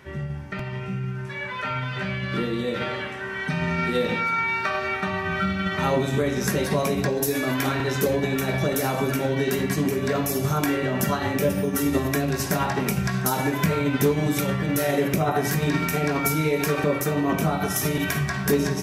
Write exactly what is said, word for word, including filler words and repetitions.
Yeah, yeah, yeah. I was raised to stay quality golden, my mind is golden. I play out was molded into a young Muhammad. I'm flying, best believe I'm never stopping. I've been paying dues, hoping that it profits me, and I'm here to fulfill my prophecy. This is